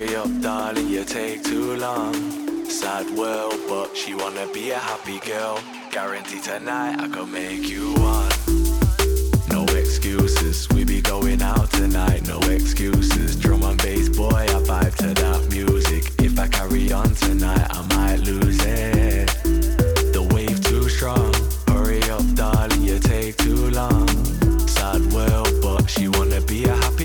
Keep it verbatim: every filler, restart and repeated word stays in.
Up, darling, you take too long. Sad world, but she wanna be a happy girl. Guarantee tonight I can make you one. No excuses, we be going out tonight. No excuses, drum and bass, boy, I vibe to that music. If I carry on tonight, I might lose it. The wave too strong. Hurry up, darling, you take too long. Sad world, but she wanna be a happy